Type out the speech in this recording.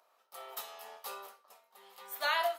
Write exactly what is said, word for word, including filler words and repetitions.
Slide